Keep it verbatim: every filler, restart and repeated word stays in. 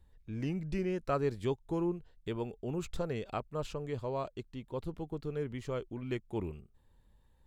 লিঙ্কডইনে তাদের যোগ করুন এবং অনুষ্ঠানে আপনার সঙ্গে হওয়া একটি কথোপকথনের বিষয় উল্লেখ করুন।